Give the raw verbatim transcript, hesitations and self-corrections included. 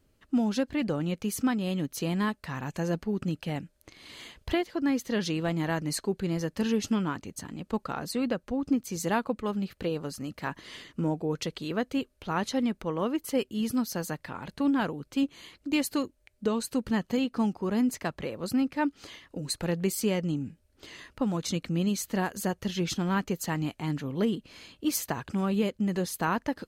može pridonijeti smanjenju cijena karata za putnike. Prethodna istraživanja radne skupine za tržišno natjecanje pokazuju da putnici zrakoplovnih prijevoznika mogu očekivati plaćanje polovice iznosa za kartu na ruti gdje su dostupna tri konkurentska prijevoznika u usporedbi s jednim. Pomoćnik ministra za tržišno natjecanje Andrew Lee istaknuo je nedostatak